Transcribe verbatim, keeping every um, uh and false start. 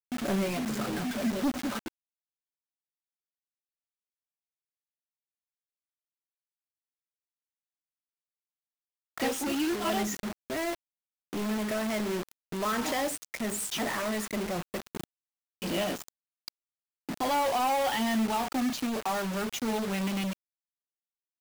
Jag ringer inte frågan. Will you want us? You want to go ahead and launch us? Because an hour is going to go quickly. It is. Hello all and welcome to our virtual Women in